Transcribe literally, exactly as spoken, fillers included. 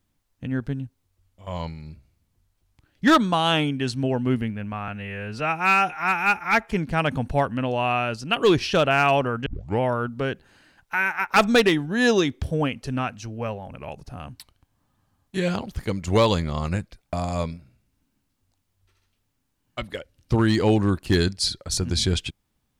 in your opinion? Um, your mind is more moving than mine is. I I I, I can kind of compartmentalize and not really shut out or disregard, but I, I've made a really point to not dwell on it all the time. Yeah, I don't think I'm dwelling on it. Um, I've got three older kids. I said this yesterday.